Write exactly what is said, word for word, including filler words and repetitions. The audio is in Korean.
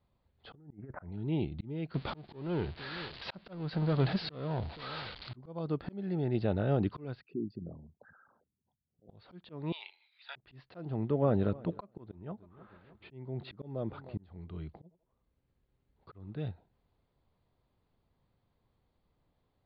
저는 이게 당연히 리메이크 판권을 샀다고 생각을 했어요. 누가 봐도 패밀리맨이잖아요. 니콜라스 케이지 나온. 어, 설정이 비슷한 정도가 아니라 똑같거든요. 주인공 직업만 바뀐 정도이고. 그런데